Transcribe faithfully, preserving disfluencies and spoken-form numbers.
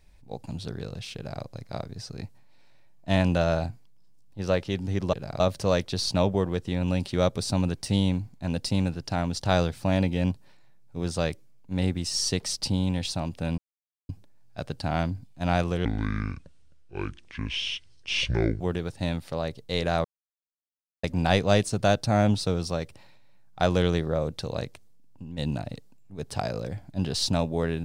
Volcom's the realest shit out, like, obviously. And uh, he's like, he'd, he'd love to, like, just snowboard with you and link you up with some of the team. And the team at the time was Tyler Flanagan, who was, like, maybe sixteen or something at the time. And I literally, like, just snowboarded with him for, like, eight hours. Like, night lights at that time. So it was, like, I literally rode till, like, midnight with Tyler and just snowboarded